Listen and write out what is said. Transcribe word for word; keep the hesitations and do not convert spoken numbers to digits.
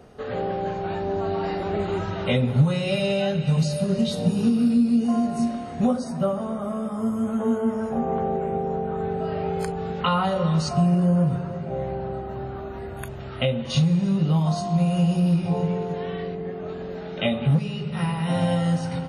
And when those foolish deeds was done, I lost you, and you lost me, and we asked